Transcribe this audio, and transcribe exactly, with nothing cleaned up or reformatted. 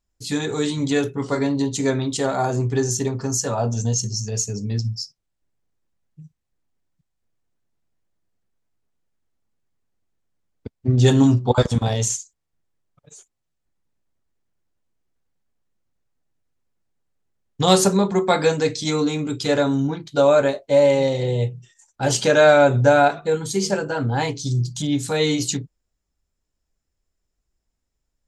Se hoje em dia, a propaganda de antigamente, a- as empresas seriam canceladas, né? Se eles fizessem as mesmas. Hoje em dia não pode mais. Nossa, sabe uma propaganda que eu lembro que era muito da hora? É... Acho que era da... Eu não sei se era da Nike, que faz, tipo...